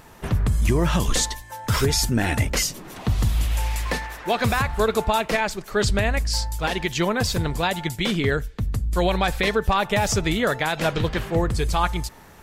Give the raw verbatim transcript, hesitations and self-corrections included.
Your host, Chris Mannix. Welcome back, Vertical Podcast with Chris Mannix. Glad you could join us, and I'm glad you could be here for one of my favorite podcasts of the year, a guy that I've been looking forward to talking to.